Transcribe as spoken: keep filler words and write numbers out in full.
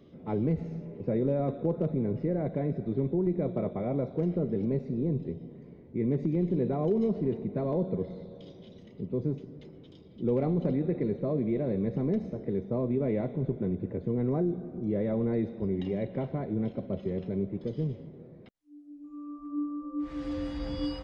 al mes. O sea, yo le daba cuota financiera a cada institución pública para pagar las cuentas del mes siguiente. Y el mes siguiente les daba unos y les quitaba otros. Entonces, logramos salir de que el Estado viviera de mes a mes a que el Estado viva ya con su planificación anual y haya una disponibilidad de caja y una capacidad de planificación.